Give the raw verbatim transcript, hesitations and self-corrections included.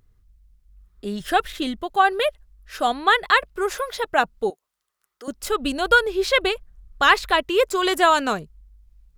এইসব শিল্পকর্মের সম্মান আর প্রশংসা প্রাপ্য, তুচ্ছ বিনোদন হিসেবে পাশ কাটিয়ে চলে যাওয়া নয়।